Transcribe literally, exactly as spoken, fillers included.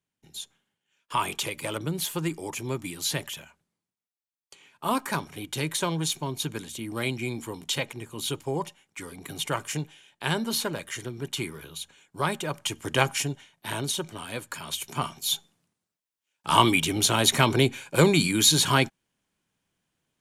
high-tech elements for the automobile sector. Our company takes on responsibility ranging from technical support during construction and the selection of materials, right up to production and supply of cast parts. Our medium-sized company only uses high